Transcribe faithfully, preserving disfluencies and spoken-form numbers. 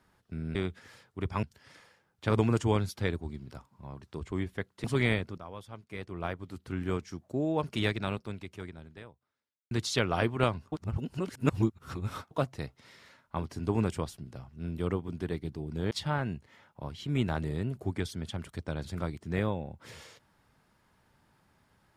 음, 그 우리 방 제가 너무나 좋아하는 스타일의 곡입니다. 어, 우리 또 조이 팩트 방송에 또 나와서 함께 또 라이브도 들려주고 함께 이야기 나눴던 게 기억이 나는데요. 근데 진짜 라이브랑 너무 똑같아. 아무튼 너무나 좋았습니다. 음, 여러분들에게도 오늘 찬 어, 힘이 나는 곡이었으면 참 좋겠다라는 생각이 드네요.